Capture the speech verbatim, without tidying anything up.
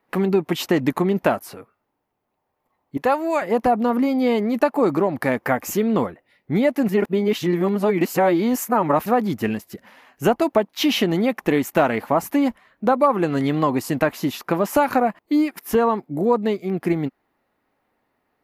Рекомендую почитать документацию. Итого, это обновление не такое громкое, как семь ноль. Нет интервения и снам производительности. Зато подчищены некоторые старые хвосты, добавлено немного синтаксического сахара и в целом годный инкремент.